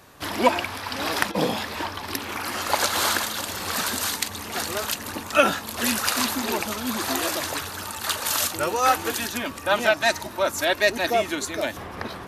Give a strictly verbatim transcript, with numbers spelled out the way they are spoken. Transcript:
Wah. Oh. Давай, побежим. Там же опять купаться, опять на видео снимать.